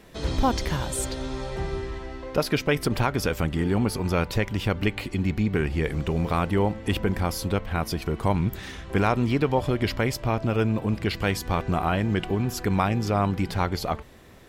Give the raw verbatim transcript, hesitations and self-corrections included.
Podcast. Das Gespräch zum Tagesevangelium ist unser täglicher Blick in die Bibel hier im Domradio. Ich bin Carsten Döpp, herzlich willkommen. Wir laden jede Woche Gesprächspartnerinnen und Gesprächspartner ein, mit uns gemeinsam die Tagesaktualität